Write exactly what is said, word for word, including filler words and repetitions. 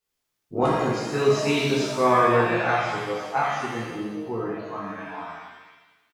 One can still see the scar where the acid was accidentally poured on my arm.